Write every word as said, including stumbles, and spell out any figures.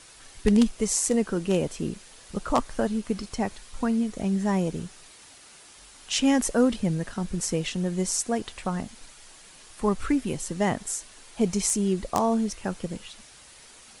Beneath this cynical gaiety, Lecoq thought he could detect poignant anxiety. Chance owed him the compensation of this slight triumph, for previous events had deceived all his calculations.